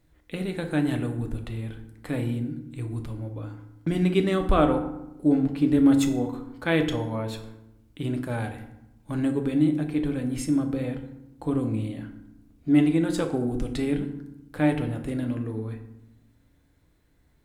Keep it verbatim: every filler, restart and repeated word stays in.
Ere kaka anyalo wuotho tir ka in e wuotho mobam? Min-gi ne oparo kuom kinde machuok kae to owacho, in kare, onego bed ni aketo ranyisi maber koro ng'iya. Min-gi nochako wuotho tir kae to nyathine noluwe.